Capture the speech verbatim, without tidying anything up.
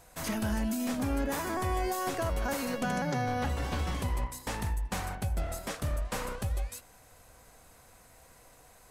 जवानी मोराया गफैबा